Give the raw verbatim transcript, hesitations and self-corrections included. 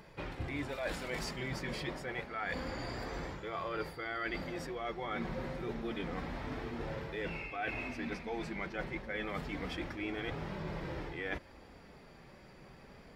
These are like some exclusive shits in it, like they got all the fur and you can see what I want. Look good, you know. They're bad, so it just goes in my jacket, cause you know I keep my shit clean in it. Yeah.